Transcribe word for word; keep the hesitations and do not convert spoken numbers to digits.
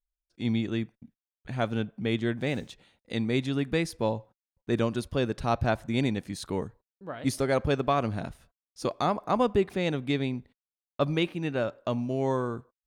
immediately having a major advantage. In Major League Baseball, they don't just play the top half of the inning if you score. Right. You still got to play the bottom half. So I'm I'm a big fan of giving, of making it a, a more